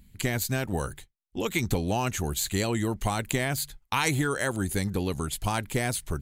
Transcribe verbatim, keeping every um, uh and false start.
Podcast Network. Looking to launch or scale your podcast? I Hear Everything delivers podcast